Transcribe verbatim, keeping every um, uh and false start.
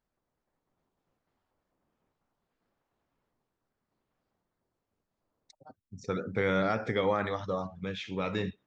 سل- انت قاعد تجوعني واحده واحده، ماشي وبعدين؟